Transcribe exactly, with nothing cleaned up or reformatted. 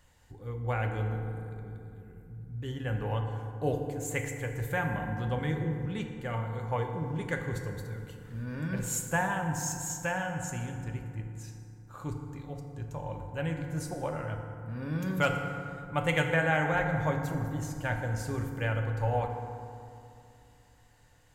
wagon-bilen då och sex trettiofem. De är ju olika, har ju olika custom-stuk. Mm. Men Stance, Stance är ju inte riktigt sjuttio-åttiotal. Den är lite svårare. Mm. För att man tänker att Bel Air Wagon har ju troligtvis kanske en surfbräda på tak.